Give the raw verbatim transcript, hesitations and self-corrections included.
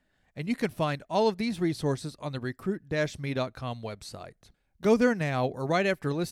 And you can find all of these resources on the recruit dash me dot com website. Go there now or right after listening